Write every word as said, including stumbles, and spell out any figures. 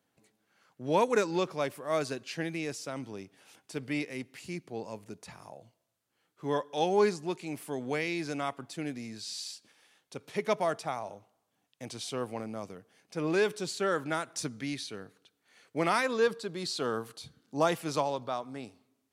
What would it look like for us at Trinity Assembly to be a people of the towel, who are always looking for ways and opportunities to pick up our towel and to serve one another, to live to serve, not to be served? When I live to be served, life is all about me.